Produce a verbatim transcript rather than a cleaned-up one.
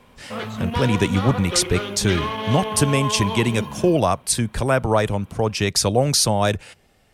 And plenty that you wouldn't expect too. Not to mention getting a call up to collaborate on projects alongside